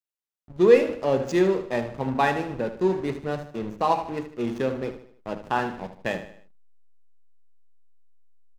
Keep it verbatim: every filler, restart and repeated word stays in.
Doing a deal and combining the two businesses in Southeast Asia makes a ton of sense.